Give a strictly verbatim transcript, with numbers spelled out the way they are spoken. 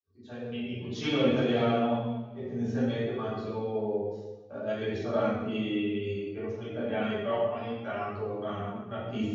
Cioè, mi, mi cucino l'italiano e tendenzialmente mangio eh, nei ristoranti che non sono italiani, però ogni tanto una, una pizza